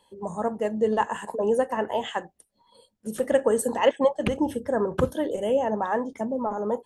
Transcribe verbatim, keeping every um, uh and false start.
المهارة بجد لا هتميزك عن اي حد. دي فكرة كويسة. انت عارف ان انت اديتني فكرة، من كتر القراية انا بقى عندي كم معلومات